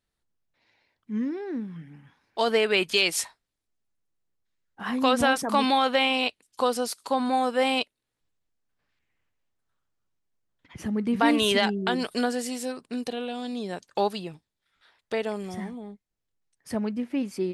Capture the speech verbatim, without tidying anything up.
Mm. o de belleza. Ay, no, Cosas está muy... como de, cosas como de Está muy vanidad. Ah, no, difícil. no sé si eso entra la vanidad, obvio, pero O sea, no. está muy difícil.